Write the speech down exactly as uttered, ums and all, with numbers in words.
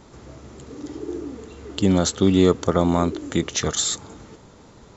киностудия paramount pictures